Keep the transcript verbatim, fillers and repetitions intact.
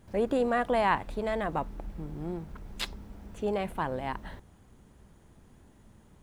เฮ้ยดีมากเลยอะที่นั่นอะแบบที่ในฝันเลยอะ